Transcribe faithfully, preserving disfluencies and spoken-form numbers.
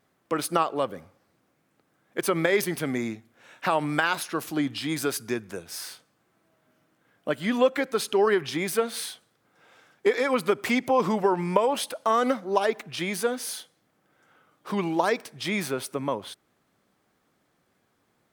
but it's not loving. It's amazing to me how masterfully Jesus did this. Like, you look at the story of Jesus, it, it was the people who were most unlike Jesus who liked Jesus the most.